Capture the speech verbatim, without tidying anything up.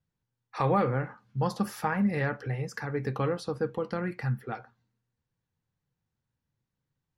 However, most of Fine Air planes carried the colors of the Puerto Rican flag.